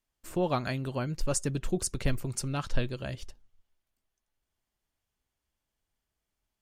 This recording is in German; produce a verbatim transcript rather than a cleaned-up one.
Vorrang eingeräumt, was der Betrugsbekämpfung zum Nachteil gereicht.